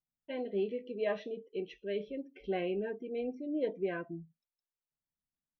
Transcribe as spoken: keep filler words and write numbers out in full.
ein Regelquerschnitt entsprechend kleiner dimensioniert werden.